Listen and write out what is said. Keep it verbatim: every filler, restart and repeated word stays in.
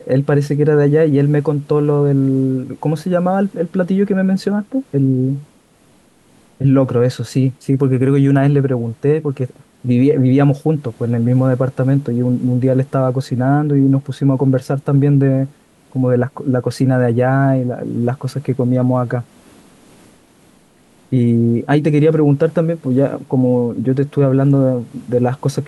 Él parece que era de allá y él me contó lo del, ¿cómo se llamaba el, el platillo que me mencionaste? El, el locro, eso sí, sí, porque creo que yo una vez le pregunté, porque vivía- vivíamos juntos, pues en el mismo departamento, y un, un día le estaba cocinando y nos pusimos a conversar también de, como de las co- la cocina de allá y la- las cosas que comíamos acá. Y ahí te quería preguntar también, pues ya como yo te estuve hablando de, de las cosas